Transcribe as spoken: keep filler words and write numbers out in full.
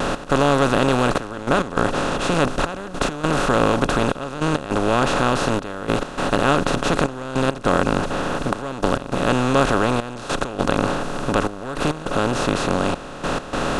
For longer than anyone could remember, she had pattered to and fro between oven and wash-house and dairy, and out to chicken run and garden, grumbling and muttering and scolding, but working unceasingly.